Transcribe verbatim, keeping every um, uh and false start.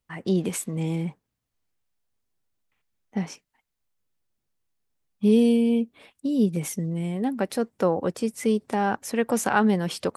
あ、いいですね。確かに。ええ、いいですね。なんかちょっと落ち着いた、それこそ雨の日と